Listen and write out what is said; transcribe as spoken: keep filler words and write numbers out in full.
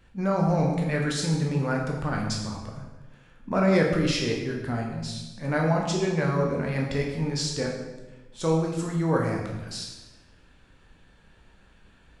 No home can ever seem to me like the Pines, Papa. But I appreciate your kindness, and I want you to know that I am taking this step solely for your happiness.